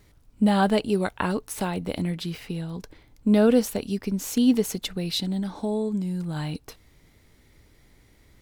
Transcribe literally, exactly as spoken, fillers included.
Now that you are outside the energy field, notice that you can see the situation in a whole new light.